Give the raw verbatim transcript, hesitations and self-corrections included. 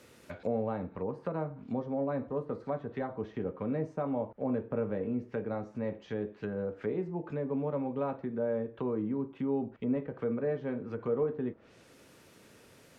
online prostora. Možemo online prostor shvaćati jako široko, ne samo one prve Instagram, Snapchat, Facebook, nego moramo gledati da je to i YouTube i nekakve mreže za koje roditelji